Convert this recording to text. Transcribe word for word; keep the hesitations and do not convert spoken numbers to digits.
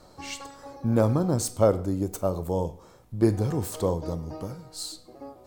نه من از پرده تقوا به در افتادم و بس.